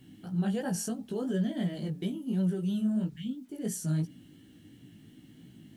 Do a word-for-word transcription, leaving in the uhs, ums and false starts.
uma geração toda, né? É bem, é um joguinho bem interessante.